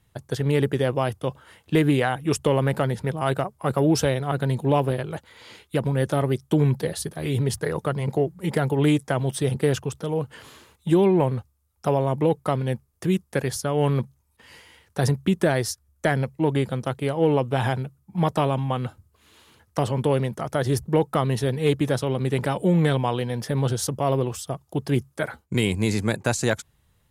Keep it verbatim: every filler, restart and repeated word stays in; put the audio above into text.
että se mielipiteenvaihto leviää just tuolla mekanismilla aika, aika usein aika niin kuin laveelle. Ja mun ei tarvitse tuntea sitä ihmistä, joka niin kuin ikään kuin liittää mut siihen keskusteluun, jolloin tavallaan blokkaaminen Twitterissä on, tai sen pitäisi tämän logiikan takia olla vähän matalamman tason toimintaa. Tai siis blokkaamisen ei pitäisi olla mitenkään ongelmallinen semmoisessa palvelussa kuin Twitter. Niin, niin siis me tässä jaksossa